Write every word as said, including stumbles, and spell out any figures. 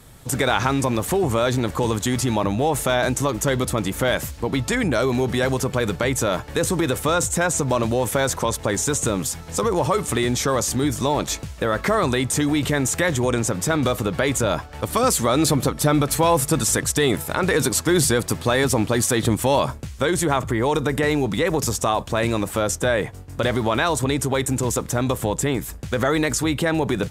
to get our hands on the full version of Call of Duty Modern Warfare until October twenty-fifth, but we do know and we'll be able to play the beta. This will be the first test of Modern Warfare's cross-play systems, so it will hopefully ensure a smooth launch. There are currently two weekends scheduled in September for the beta. The first runs from September twelfth to the sixteenth, and it is exclusive to players on PlayStation four. Those who have pre-ordered the game will be able to start playing on the first day, but everyone else will need to wait until September fourteenth. The very next weekend will be the